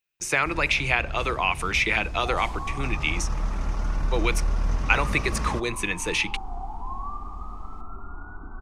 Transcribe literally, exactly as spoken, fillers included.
It sounded like she had other offers, she had other opportunities, but what's I don't think it's coincidence that she